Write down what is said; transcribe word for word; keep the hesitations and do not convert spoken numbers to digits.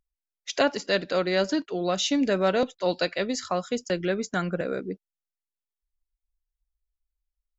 შტატის ტერიტორიაზე, ტულაში, მდებარეობს ტოლტეკების ხალხის ძეგლების ნანგრევები.